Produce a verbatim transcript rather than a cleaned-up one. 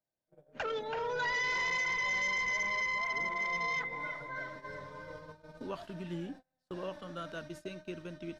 waxtu julli yi suba waxtaan dana tàbbi cinq heures vingt-huit